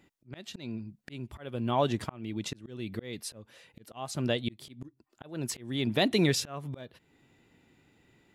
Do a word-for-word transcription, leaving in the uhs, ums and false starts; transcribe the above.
mentioning being part of a knowledge economy, which is really great. So it's awesome that you keep, I wouldn't say reinventing yourself, but